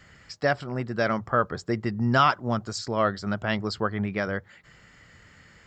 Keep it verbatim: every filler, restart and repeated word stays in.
Definitely did that on purpose. They did not want the Slargs and the Panglis working together.